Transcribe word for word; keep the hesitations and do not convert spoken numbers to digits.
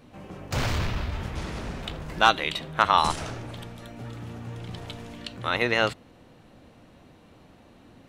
That did. Haha. Right, who the hell?